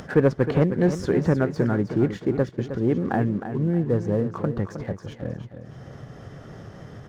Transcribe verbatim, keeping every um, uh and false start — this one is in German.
Für das Bekenntnis zur Internationalität steht das Bestreben, einen universellen Kontext herzustellen.